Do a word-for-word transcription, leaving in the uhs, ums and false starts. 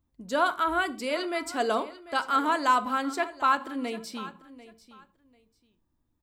जँ अहाँ जेल में छलहुँ तऽ अहाँ लाभांशक पात्र नहि छी।